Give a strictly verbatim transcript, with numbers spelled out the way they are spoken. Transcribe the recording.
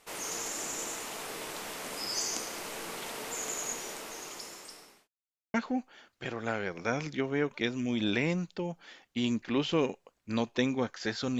Trabajo, pero la verdad yo veo que es muy lento, incluso no tengo acceso ni